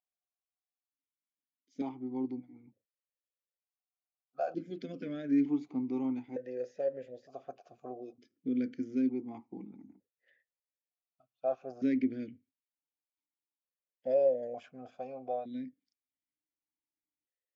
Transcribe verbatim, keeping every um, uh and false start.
صاحبي برضه من. لا دي فول طماطم عادي، دي فول اسكندراني عادي، بس هي مش مصنفة في حتة الفول بيض. يقول لك ازاي بيض مع فول، مش عارف ازاي اجيبها له. اه مش من الفيوم بقى ولا ايه؟